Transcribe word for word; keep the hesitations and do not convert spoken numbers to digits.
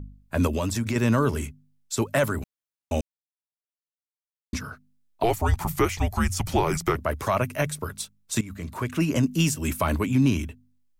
and the ones who get in early so everyone. Offering professional-grade supplies backed by product experts so you can quickly and easily find what you need.